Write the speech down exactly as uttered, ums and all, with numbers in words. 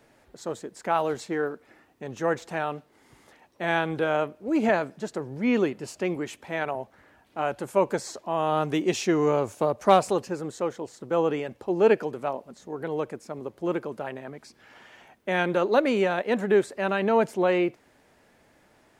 associate scholars here in Georgetown. And uh, we have just a really distinguished panel uh, to focus on the issue of uh, proselytism, social stability, and political development. So we're going to look at some of the political dynamics. And uh, let me uh, introduce, and I know it's late,